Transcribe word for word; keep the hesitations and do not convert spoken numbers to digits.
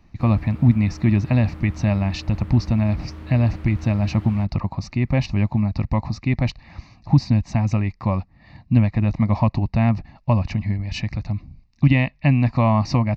alapján úgy néz ki, hogy az el ef pé cellás, tehát a pusztán el ef pé cellás akkumulátorokhoz képest, vagy akkumulátorpakhoz képest huszonöt százalékkal növekedett meg a hatótáv alacsony hőmérsékleten. Ugye ennek a szolgáltatásnak